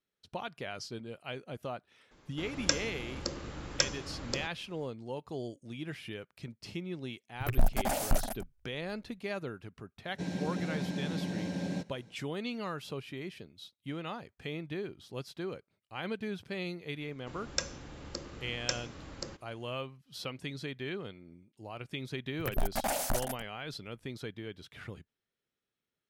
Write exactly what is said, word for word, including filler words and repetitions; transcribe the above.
podcast, and I, I thought the A D A and its national and local leadership continually advocate for us to band together to protect organized dentistry by joining our associations. You and I, paying dues. Let's do it. I'm a dues-paying A D A member, and I love some things they do, and a lot of things they do, I just roll my eyes, and other things they do, I just get really